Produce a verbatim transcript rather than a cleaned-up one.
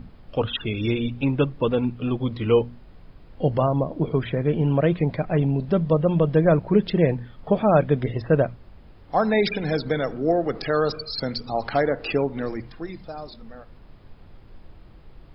qorsheeyay in dad badan lagu dilo. Obama wuxuu sheegay in Mareykanka ay muddo badanba dagaal kula jireen kooxaha argagixisada. Our nation has been at war with terrorists since Al-Qaeda killed nearly three thousand Americans.